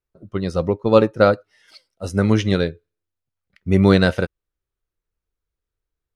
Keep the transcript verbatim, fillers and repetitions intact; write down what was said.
úplně zablokovali trať a znemožnili mimo jiné